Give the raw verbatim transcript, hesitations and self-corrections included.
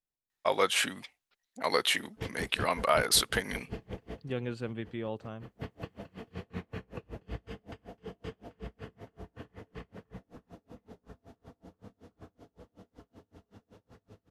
I'll let you I'll let you make your unbiased opinion. Youngest M V P all time.